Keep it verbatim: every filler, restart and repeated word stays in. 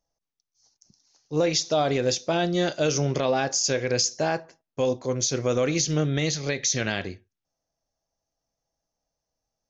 La història d'Espanya és un relat segrestat pel conservadorisme més reaccionari.